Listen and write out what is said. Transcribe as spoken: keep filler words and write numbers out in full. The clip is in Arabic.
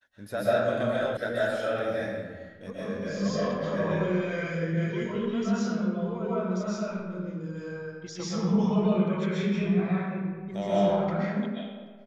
من ساعة لما كملت رجعت عايز اشتغل تاني. ال- بالظبط. طب هو ال- اللي بيضايقني مثلا الموضوع اللي مثلا ال- بيسموه الغربة اللي بيبقى في الخدمة، يعني في ناس اه. بتبقى